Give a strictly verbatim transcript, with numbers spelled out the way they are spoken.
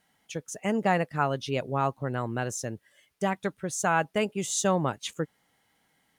and Gynecology at Weill Cornell Medicine. Doctor Prasad, thank you so much for